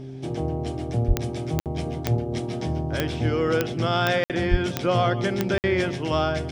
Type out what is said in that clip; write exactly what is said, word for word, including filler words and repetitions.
As sure as night is dark and day is light,